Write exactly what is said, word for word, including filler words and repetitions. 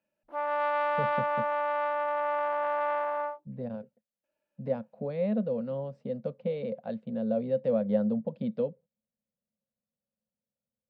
De, ac- de acuerdo, no, siento que al final la vida te va guiando un poquito.